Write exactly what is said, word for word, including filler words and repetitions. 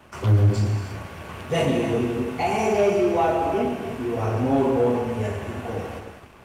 Then you will, and as you are in it, you are more born here to God.